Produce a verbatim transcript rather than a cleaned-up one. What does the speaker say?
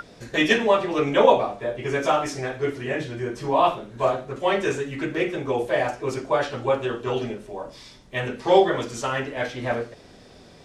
They didn't want people to know about that because that's obviously not good for the engine to do it too often. But the point is that you could make them go fast. It was a question of what they were building it for. And the program was designed to actually have it